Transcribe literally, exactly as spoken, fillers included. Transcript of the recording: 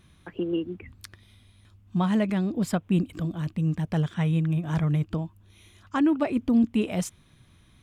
pakinig. Mahalagang usapin itong ating tatalakayin ngayong araw na ito. Ano ba itong T S